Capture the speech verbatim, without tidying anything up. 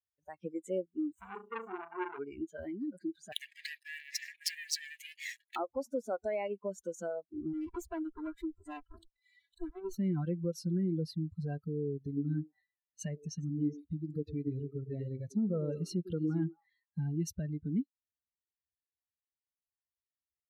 दाखेरि चाहिँ उडिन्छ हैन लक्ष्मी प्रसाद कस्तो छ तयारी कस्तो छ यसपालिको लक्ष्मी पूजाको चाहिँ हरेक वर्ष नै लक्ष्मी पूजाको दिनमा साहित्य सम्बन्धी विविध गतिविधिहरू गर्दै आइरहेका छौँ र यसै क्रममा यसपालि पनि